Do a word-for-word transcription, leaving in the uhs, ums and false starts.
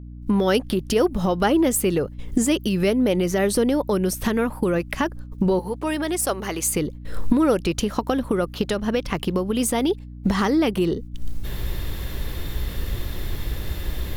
মই কেতিয়াও ভবাই নাছিলো যে ইভেণ্ট মেনেজাৰজনেও অনুষ্ঠানৰ সুৰক্ষাক বহু পৰিমাণে চম্ভালিছিল। মোৰ অতিথিসকল সুৰক্ষিতভাৱে থাকিব বুলি জানি ভাল লাগিল।